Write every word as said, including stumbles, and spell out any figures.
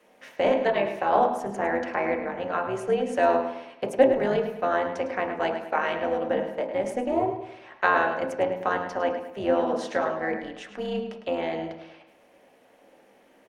fit than I felt since I retired running, obviously. So it's been really fun to kind of like find a little bit of fitness again. Um, it's been fun to like feel stronger each week, and